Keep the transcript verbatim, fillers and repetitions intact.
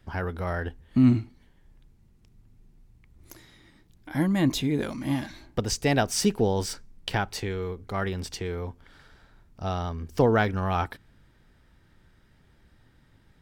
high regard. Mm. Iron Man two, though, man. But the standout sequels, Cap two, Guardians two, um, Thor Ragnarok.